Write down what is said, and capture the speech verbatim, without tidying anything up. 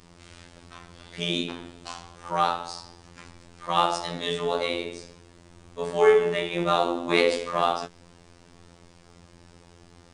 P. Props. Props and visual aids. Before even thinking about which props